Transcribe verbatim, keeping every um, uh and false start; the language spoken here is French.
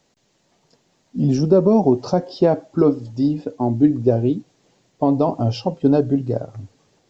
Il joue d'abord au Trakia Plovdiv en Bulgarie pendant un championnat bulgare.